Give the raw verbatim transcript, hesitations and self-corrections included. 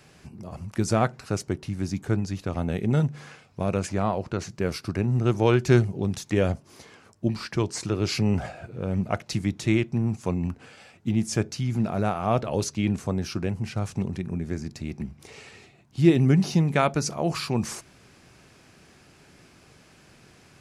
gesagt, respektive Sie können sich daran erinnern, war das Jahr auch das der Studentenrevolte und der umstürzlerischen äh, Aktivitäten von Initiativen aller Art, ausgehend von den Studentenschaften und den Universitäten. Hier in München gab es auch schon